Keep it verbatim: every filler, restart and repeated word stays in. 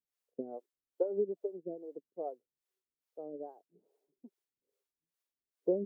So, those are the things I need to plug. All that. Thank